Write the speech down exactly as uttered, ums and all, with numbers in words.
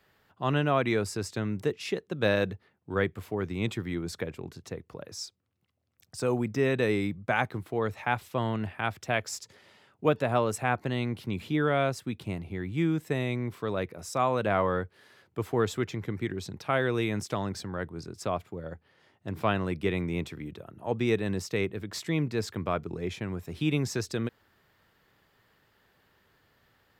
on an audio system that shit the bed right before the interview was scheduled to take place. So we did a back and forth, half phone, half text, what the hell is happening? Can you hear us? We can't hear you thing for like a solid hour before switching computers entirely, installing some requisite software, and finally getting the interview done, albeit in a state of extreme discombobulation with a heating system.